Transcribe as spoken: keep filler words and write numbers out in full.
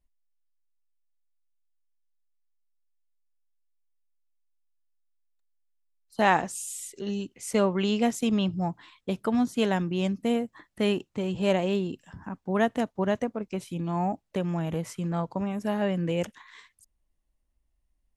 O sea, s- y se obliga a sí mismo. Es como si el ambiente te, te dijera, hey, apúrate, apúrate, porque si no te mueres, si no comienzas a vender.